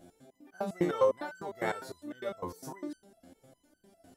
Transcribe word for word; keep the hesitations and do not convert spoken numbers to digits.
As we know, natural gas is made up of three